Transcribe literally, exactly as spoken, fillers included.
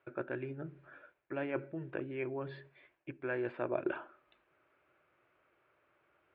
Santa Catalina, Playa Punta Yeguas y Playa Zabala.